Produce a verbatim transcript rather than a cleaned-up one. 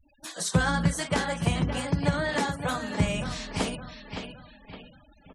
A scrub is a guy that can't get no love from me.